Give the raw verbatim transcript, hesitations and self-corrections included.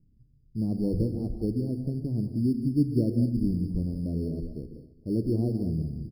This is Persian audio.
نوابغ افرادی هستن که همچون یه چیز جدید رو میکنن برای افراد، حالا تو هر زمینی.